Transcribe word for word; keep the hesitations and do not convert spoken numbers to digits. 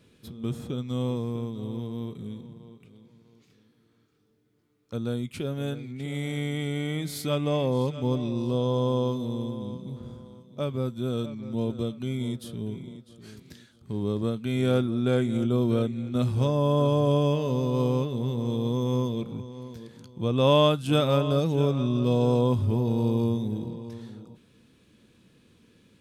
بفنائك عليك مني سلام الله أبدا وبقيت وبقي الليل والنهار ولا جعله الله